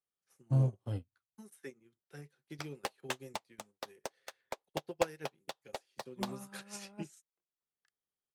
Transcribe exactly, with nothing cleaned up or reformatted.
その、ああ、はい。感性に訴えかけるような表現っていうので、言葉選びが非常に難しああ、い。す